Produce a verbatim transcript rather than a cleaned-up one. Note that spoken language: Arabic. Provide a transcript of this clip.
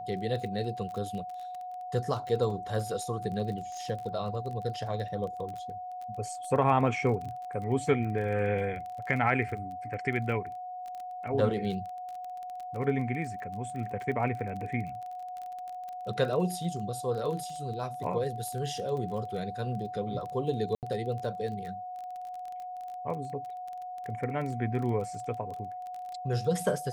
جايبينك النادي تنقذنا، تطلع كده وتهزق صورة النادي اللي في الشكل ده، اعتقد ما كانش حاجة حلوة خالص يعني. بس بصراحه عمل شغل، كان وصل آه، مكان عالي في ال- في ترتيب الدوري. اول ما دوري ي- مين؟ الدوري الانجليزي كان وصل لترتيب عالي في الهدافين. كان اول سيزون، بس هو ده اول سيزون اللي لعب فيه اه كويس، بس مش قوي برضه يعني، كان بي- كان- لا، كل اللي جوه تقريبا تاب ان يعني. اه بالظبط. كان فرنانديز بيديله اسيستات على طول. مش بس